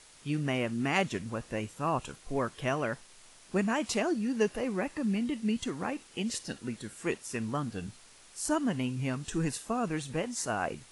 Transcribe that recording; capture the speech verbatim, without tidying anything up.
You may imagine what they thought of poor Keller, when I tell you that they recommended me to write instantly to Fritz in London, summoning him to his father's bedside.